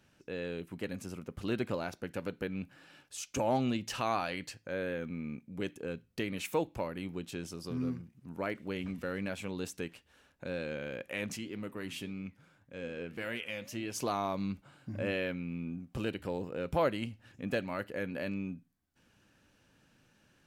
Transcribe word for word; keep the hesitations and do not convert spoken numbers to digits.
uh, if we get into sort of the political aspect of it, been strongly tied um, with a Danish Folk Party, which is a sort mm. of right-wing, very nationalistic, uh, anti-immigration, uh, very anti-Islam mm-hmm. um, political uh, party in Denmark, and and.